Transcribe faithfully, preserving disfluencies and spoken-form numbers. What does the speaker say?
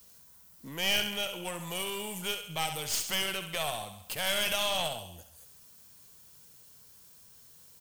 Men were moved by the Spirit of God, carried on